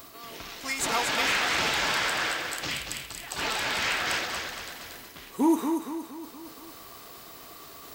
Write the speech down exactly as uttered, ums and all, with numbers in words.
Please help me. Hoo hoo hoo hoo.